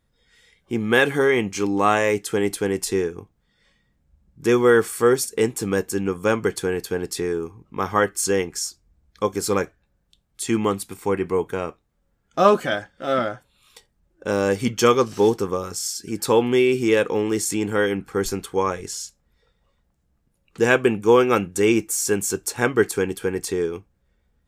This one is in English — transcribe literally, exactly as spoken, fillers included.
He met her in July twenty twenty-two. They were first intimate in November twenty twenty-two. My heart sinks. Okay, so like two months before they broke up. Okay, alright. Uh, he juggled both of us. He told me he had only seen her in person twice. They had been going on dates since September twenty twenty-two.